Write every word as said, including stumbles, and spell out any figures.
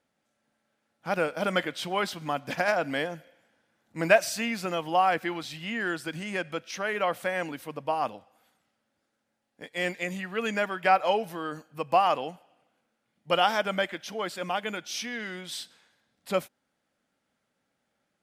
I had to, I had to make a choice with my dad, man. I mean, that season of life, it was years that he had betrayed our family for the bottle. And, and he really never got over the bottle, but I had to make a choice. Am I going to choose to